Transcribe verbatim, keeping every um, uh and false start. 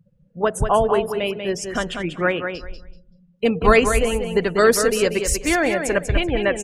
what's always made this country great, embracing the diversity of experience and opinion that's